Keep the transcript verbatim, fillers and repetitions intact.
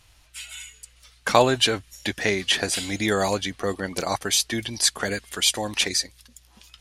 College of DuPage has a meteorology program that offers students credit for storm chasing.